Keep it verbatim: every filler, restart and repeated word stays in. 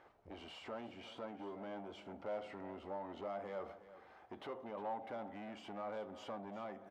is the strangest thing to a man that's been pastoring as long as I have. It took me a long time to get used to not having Sunday night.